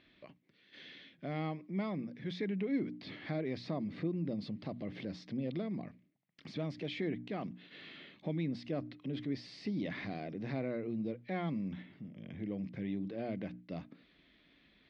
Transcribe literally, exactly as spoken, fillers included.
Men hur ser det då ut? Här är samfunden som tappar flest medlemmar. Svenska kyrkan har minskat, och nu ska vi se här. Det här är under en, hur lång period är detta?